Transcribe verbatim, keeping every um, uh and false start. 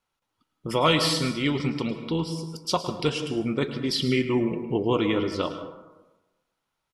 Dɣa yessen-d yiwet n tmeṭṭut d taqeddact n umdakel-is Millu Ɣuryerza.